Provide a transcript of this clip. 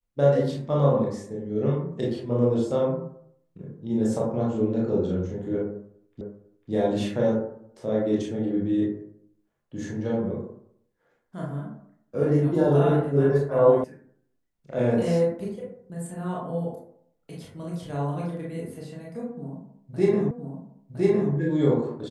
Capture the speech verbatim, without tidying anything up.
Ben ekipman almak istemiyorum. Ekipman alırsam yine satmak zorunda kalacağım. Çünkü yerleşik hayata geçme gibi bir düşüncem yok. Hı hı. Öyle bir O da arabayı en böyle çıkar al. mantık. Evet. Ee, peki mesela o ekipmanı kiralama gibi bir seçenek yok mu? Hani bu Benim yok mu benim acaba? de bu yok.